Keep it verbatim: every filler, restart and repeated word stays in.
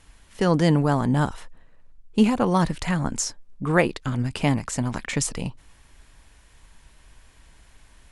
filled in well enough. He had a lot of talents, great on mechanics and electricity.